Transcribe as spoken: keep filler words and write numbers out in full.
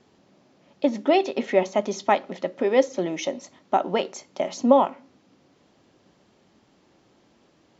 It's great if you're satisfied with the previous solutions, but wait, there's more.